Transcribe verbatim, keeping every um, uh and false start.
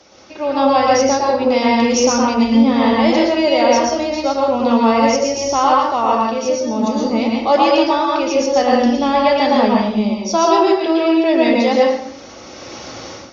Corona virus का कोई नया केस सामने नहीं आया है, जबकि रियासत में इस वक्त कोरोना वायरस के सात कार्ड केसेस मौजूद हैं और ये तमाम केसेस करंतना या तन्हाई में हैं। साबिक विक्टोरियन प्रीमियर